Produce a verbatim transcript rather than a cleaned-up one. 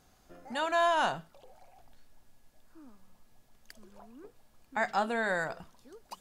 Nona! Our other